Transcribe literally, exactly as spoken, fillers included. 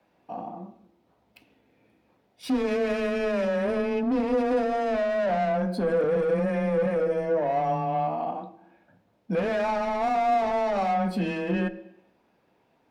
啊，熄灭罪恶，亮起